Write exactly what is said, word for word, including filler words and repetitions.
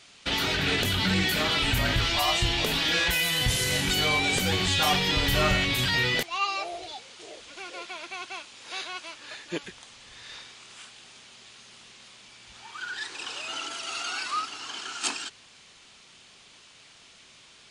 Until this thing stops doing that.